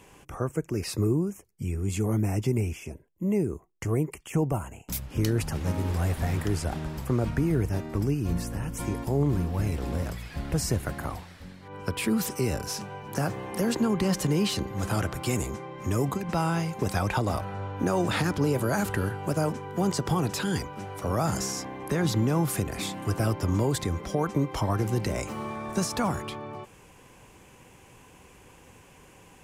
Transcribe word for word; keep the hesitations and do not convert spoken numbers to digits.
Perfectly smooth? Use your imagination. New. Drink Chobani. Here's to living life anchors up from a beer that believes that's the only way to live. Pacifico. The truth is that there's no destination without a beginning. No goodbye without hello. No happily ever after without once upon a time. For us, there's no finish without the most important part of the day, the start.